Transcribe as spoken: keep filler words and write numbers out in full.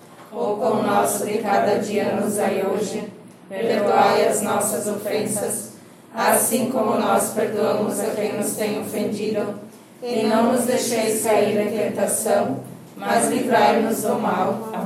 O pão nosso de cada dia nos dai hoje, perdoai as nossas ofensas, assim como nós perdoamos a quem nos tem ofendido, e não nos deixeis cair em tentação, mas livrai-nos do mal.